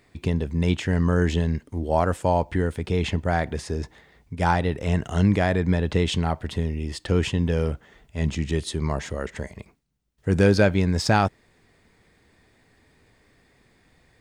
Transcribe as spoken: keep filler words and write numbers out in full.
weekend of nature immersion, waterfall purification practices, guided and unguided meditation opportunities, Toshindo, and Jiu-Jitsu martial arts training. For those of you in the South,